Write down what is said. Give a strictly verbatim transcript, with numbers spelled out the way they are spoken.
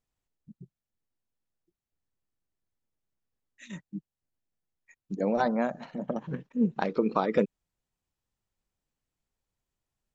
Giống anh á. Anh không khoái cần